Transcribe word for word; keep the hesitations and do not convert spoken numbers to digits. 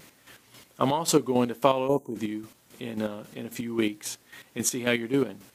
I'm also going to follow up with you in, uh, in a few weeks and see how you're doing.